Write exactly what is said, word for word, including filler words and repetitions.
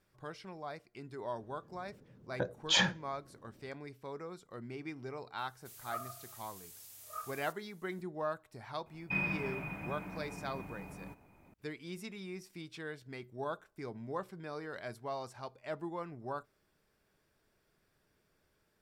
personal life into our work life, like quirky mugs or family photos, or maybe little acts of kindness to colleagues. Whatever you bring to work to help you be you, Workplace celebrates it. Their easy-to-use features make work feel more familiar as well as help everyone work